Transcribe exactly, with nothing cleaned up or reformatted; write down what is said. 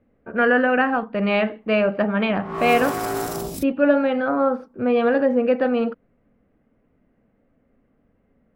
no lo logras obtener de otras maneras, pero sí por lo menos me llama la atención que también